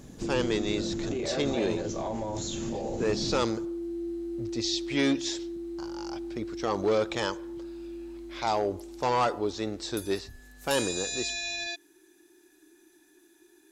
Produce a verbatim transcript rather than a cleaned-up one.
Famine is continuing. The is almost full. There's some dispute. Uh, people try and work out how far it was into this famine at this